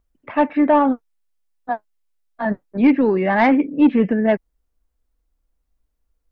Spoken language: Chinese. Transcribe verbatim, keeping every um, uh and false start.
他知道了，呃，女主原来一直都在